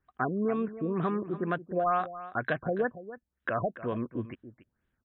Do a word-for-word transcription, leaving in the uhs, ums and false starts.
अन्यं सिंहम् इति मत्वा अकथयत् कः त्वम् इति।